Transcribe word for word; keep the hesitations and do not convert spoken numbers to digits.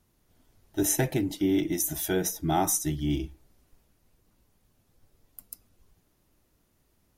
The second year is the first master year.